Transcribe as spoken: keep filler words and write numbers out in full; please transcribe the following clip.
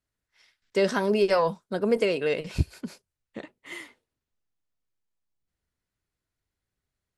เจอครั้งเดียวแล้วก็ไม่เจออีกเลย